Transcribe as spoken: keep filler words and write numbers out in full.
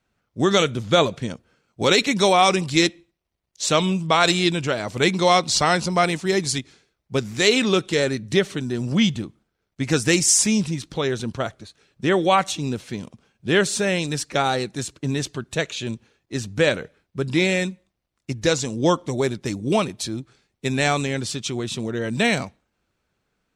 We're going to develop him. Well, they can go out and get somebody in the draft, or they can go out and sign somebody in free agency, but they look at it different than we do because they've seen these players in practice. They're watching the film. They're saying this guy at this in this protection is better, but then it doesn't work the way that they want it to, and now they're in a situation where they're now.